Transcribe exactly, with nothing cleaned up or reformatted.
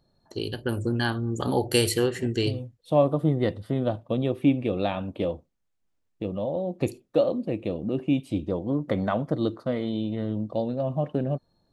thì đất rừng phương Nam vẫn ok so với phim Ok, Việt. so với các phim Việt, phim Việt có nhiều phim kiểu làm kiểu kiểu nó kịch cỡm, rồi kiểu đôi khi chỉ kiểu cái cảnh nóng thật lực hay ừ, có cái con hot girl hot